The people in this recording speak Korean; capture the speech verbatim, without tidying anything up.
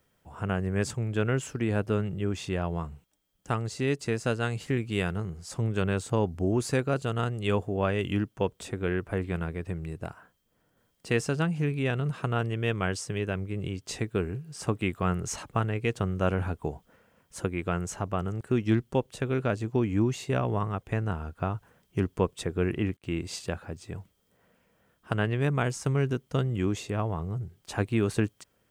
하나님의 성전을 수리하던 요시야 왕. 당시의 제사장 hil기야는 성전에서 모세가 전한 여호와의 율법책을 발견하게 됩니다. 제사장 hil기야는 하나님의 말씀이 담긴 이 책을 서기관 사반에게 전달을 하고 서기관 사반은 그 율법책을 가지고 요시야 왕 앞에 나아가 율법책을 읽기 시작하지요. 하나님의 말씀을 듣던 요시야 왕은 자기 옷을